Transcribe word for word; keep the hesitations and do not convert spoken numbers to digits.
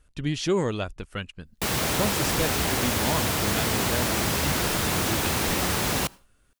To be sure, laughed the Frenchman. One suspects it to be Mons for Mademoiselle.